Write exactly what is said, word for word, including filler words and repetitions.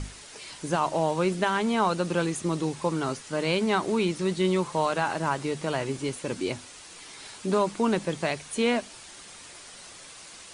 Za ovo izdanje odabrali smo duhovna ostvarenja u izvođenju hora Radio Televizije Srbije. Do pune perfekcije